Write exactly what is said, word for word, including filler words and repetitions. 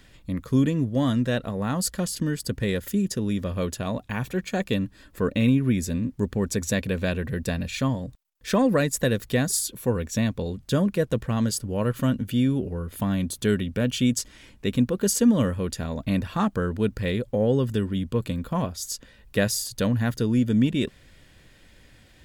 including one that allows customers to pay a fee to leave a hotel after check-in for any reason, reports executive editor Dennis Schall. Schall writes that if guests, for example, don't get the promised waterfront view or find dirty bedsheets, they can book a similar hotel and Hopper would pay all of the rebooking costs. Guests don't have to leave immediately.